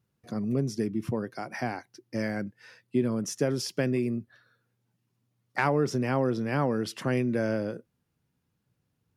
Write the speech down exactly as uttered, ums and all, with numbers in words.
on Wednesday before it got hacked. And, you know, instead of spending hours and hours and hours trying to